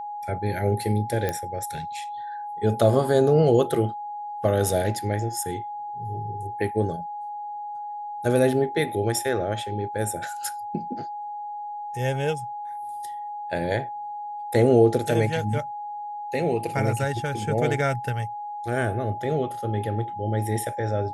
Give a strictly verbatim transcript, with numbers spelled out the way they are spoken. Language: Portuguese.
sabe? É um que me interessa bastante. Eu tava vendo um outro Parasite, mas não sei. Não não pegou, não. Na verdade, me pegou, mas sei lá, eu achei meio pesado. É mesmo? É. Tem um outro Eu também vi. que é, a- mu- eu- tem um outro também que é Parasite, eu muito acho que eu tô bom. ligado também. Ah, não, tem um outro também que é muito bom, mas esse, apesar